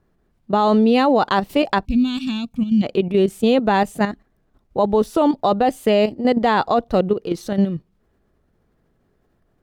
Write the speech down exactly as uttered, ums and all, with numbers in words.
Baomia wɔ afe apema ha kron na eduosia baasa wɔ bosom obese ne da otodo esonum.